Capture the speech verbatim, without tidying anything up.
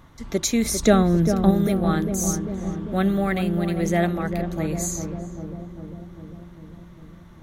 The two stones only once, one morning when he was at a marketplace.